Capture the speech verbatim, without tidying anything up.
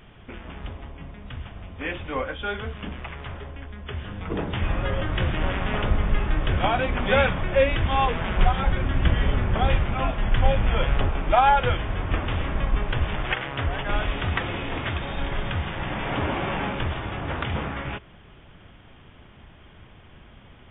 De eerste door, F zeven. Lading zes, eenmaal, laden, vijftig seconden, laden.